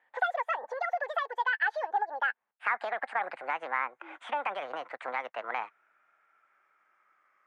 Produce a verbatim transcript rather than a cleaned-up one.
수상시로선 김경수 도지사의 부재가 아쉬운 대목입니다. 사업 계획을 구축하는 것도 중요하지만 실행 단계가 굉장히 또 중요하기 때문에